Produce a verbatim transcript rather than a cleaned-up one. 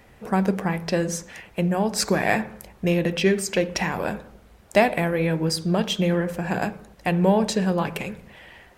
private practice in North Square, near the Duke Street Tower. That area was much nearer for her, and more to her liking.